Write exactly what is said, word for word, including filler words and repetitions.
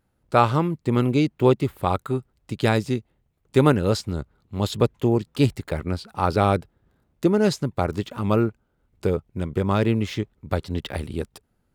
تاہم، تِمن گیہ توتہِ فاقہٕ تِکیٛازِ تِمن ٲس نہٕ مُصبت طور کینٛہہ تہِ کرنس آزاد، تِمن ٲس نہٕ پردٕچ عمل تہٕ نہٕ بٮ۪ماریٚو نِش بچنٕچ اہلِیت۔